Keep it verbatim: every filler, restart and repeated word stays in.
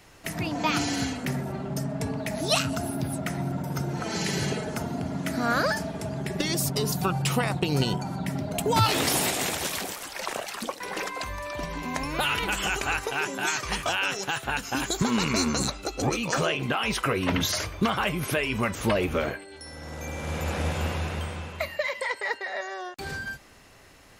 Scream back. Yes! Huh? This is for trapping me. Twice! hmm. Reclaimed ice creams. My favorite flavor.